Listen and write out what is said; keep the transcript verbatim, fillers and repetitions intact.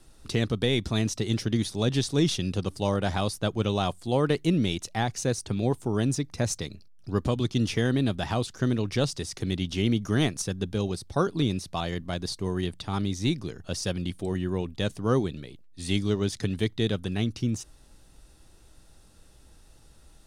Tampa Bay plans to introduce legislation to the Florida House that would allow Florida inmates access to more forensic testing. Republican chairman of the House Criminal Justice Committee, Jamie Grant, said the bill was partly inspired by the story of Tommy Ziegler, a seventy-four-year-old death row inmate. Ziegler was convicted of the nineteen